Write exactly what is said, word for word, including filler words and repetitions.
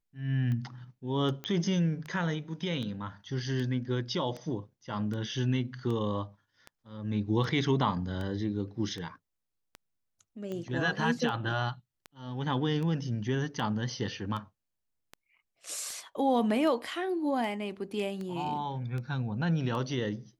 嗯，我最近看了一部电影嘛，就是那个《教父》，讲的是那个呃美国黑手党的这个故事啊。你美觉得他国黑手，讲的，呃，我想问一个问题，你觉得他讲的写实吗？我没有看过哎那部电影。哦，没有看过，那你了解？